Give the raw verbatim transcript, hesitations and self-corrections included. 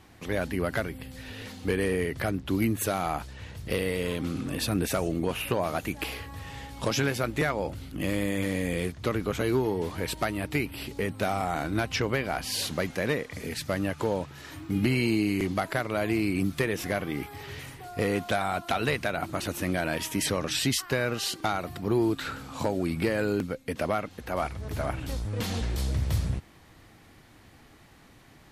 Reatik bakarrik, bere kantugintza eh, esan dezagun gozoagatik. Josele Santiago eh, etorriko zaigu Espainiatik, eta Nacho Vegas baita ere, Espainiako bi bakarlari interesgarri, eta taldeetara pasatzen gara, Estizor Sisters, Art Brut, Howie Gelb, eta bar, eta bar, eta bar.